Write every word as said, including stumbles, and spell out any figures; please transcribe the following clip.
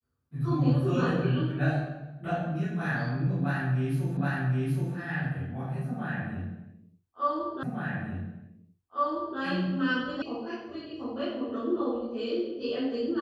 Mình không thấy có sự Hơi, thoải mái kiểu, không? phải đậy đậy miết vào, đúng một bàn ghế sofa bàn ghế sofa là phải gọi hết ra ngoài thì Ừ, đấy. Ra ngoài thì Ừ, đấy, Em mà bên phòng khách với cái phòng bếp một đống đồ như thế thì em tính